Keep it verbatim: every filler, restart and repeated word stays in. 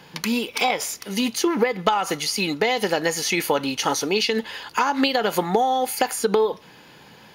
B S. The two red bars that you see in there that are necessary for the transformation are made out of a more flexible